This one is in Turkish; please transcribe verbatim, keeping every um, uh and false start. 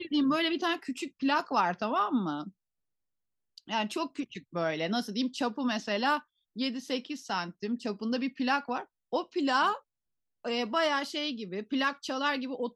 diyeyim, böyle bir tane küçük plak var, tamam mı? Yani çok küçük, böyle nasıl diyeyim, çapı mesela yedi sekiz santim çapında bir plak var. O plağı e, bayağı şey gibi, plak çalar gibi o